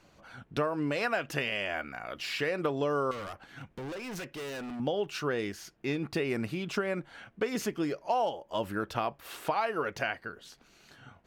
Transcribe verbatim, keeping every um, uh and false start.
Darmanitan, Chandelure, Blaziken, Moltres, Entei, and Heatran. Basically all of your top fire attackers.